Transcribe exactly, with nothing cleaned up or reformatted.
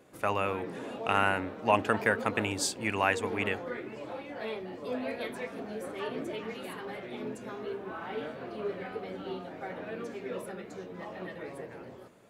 Fellow um, long-term care companies utilize what we do. And in your answer, can you say Integrity Summit and tell me why you would recommend being a part of Integrity Summit to another executive?